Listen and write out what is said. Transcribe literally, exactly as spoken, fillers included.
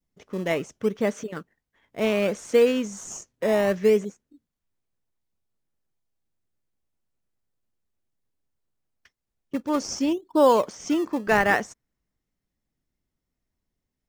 com dez. Porque assim, ó, é, seis é, vezes. Tipo, cinco, cinco garagens.